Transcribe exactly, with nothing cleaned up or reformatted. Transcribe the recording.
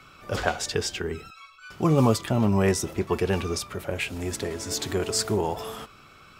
a past history. One of the most common ways that people get into this profession these days is to go to school.